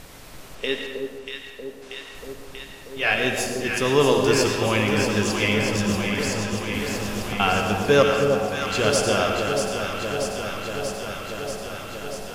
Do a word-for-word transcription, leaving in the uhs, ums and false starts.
It, it, it, it, it, it, yeah, it's it's a little disappointing that this game is in the way. Uh, the bill just uh, just. Uh,